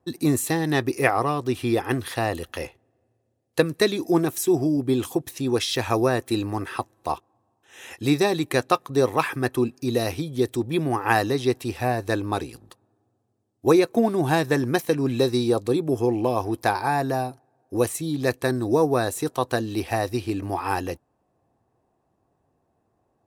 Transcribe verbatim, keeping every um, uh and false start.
الإنسان بإعراضه عن خالقه، تمتلئ نفسه بالخبث والشهوات المنحطة، لذلك تقضي الرحمة الإلهية بمعالجة هذا المريض. ويكون هذا المثل الذي يضربه الله تعالى وسيلة وواسطة لهذه المعالجة.